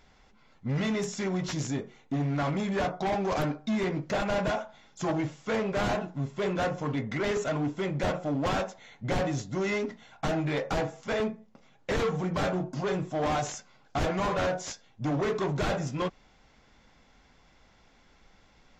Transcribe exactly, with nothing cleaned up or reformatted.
ministry which is in Namibia, Congo, and here in Canada. So we thank God, we thank God for the grace, and we thank God for what God is doing. And uh, I thank everybody who praying for us. I know that the work of God is not